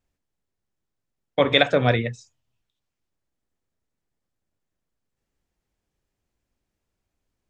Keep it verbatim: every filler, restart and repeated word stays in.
¿Por qué las tomarías?